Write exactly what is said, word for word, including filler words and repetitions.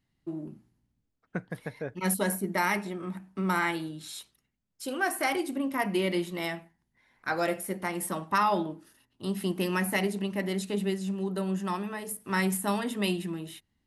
na sua cidade, mas tinha uma série de brincadeiras, né? Agora que você está em São Paulo, enfim, tem uma série de brincadeiras que às vezes mudam os nomes, mas, mas são as mesmas.